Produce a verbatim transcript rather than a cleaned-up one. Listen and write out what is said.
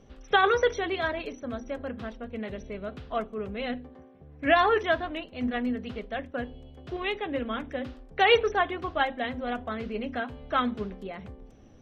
सालों से चली आ रही इस समस्या पर भाजपा के नगर सेवक और पूर्व मेयर राहुल यादव ने इंद्रानी नदी के तट पर कुएं का निर्माण कर कई सोसाइटियों को पाइपलाइन द्वारा पानी देने का काम पूर्ण किया है।